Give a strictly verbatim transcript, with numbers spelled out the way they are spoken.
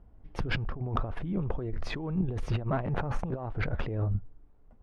Zwischen Tomographie und Projektion lässt sich am einfachsten grafisch erklären.